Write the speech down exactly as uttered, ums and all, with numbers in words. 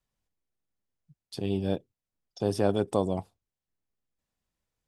Sí, de- te decía de todo.